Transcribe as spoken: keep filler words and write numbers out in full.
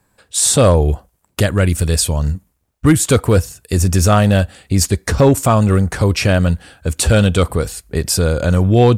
So, get ready for this one. Bruce Duckworth is a designer. He's the co-founder and co-chairman of Turner Duckworth. It's a, an award